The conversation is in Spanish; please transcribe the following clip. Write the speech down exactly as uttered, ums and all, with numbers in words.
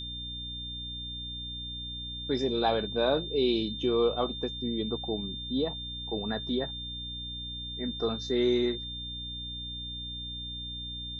Pues eh, la verdad, eh, yo ahorita estoy viviendo con mi tía, con una tía. Entonces,